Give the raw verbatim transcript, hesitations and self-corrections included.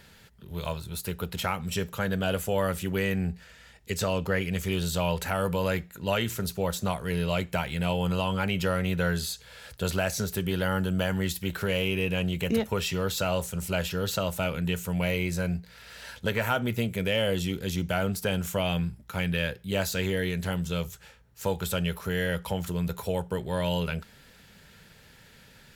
we'll, we'll stick with the championship kind of metaphor. If you win, it's all great, and if you lose, it's all terrible. Like, life in sport's not really like that, you know. And along any journey, there's there's lessons to be learned and memories to be created, and you get yeah. to push yourself and flesh yourself out in different ways. And like, it had me thinking there as you as you bounce then from kind of, yes, I hear you in terms of focused on your career, comfortable in the corporate world, and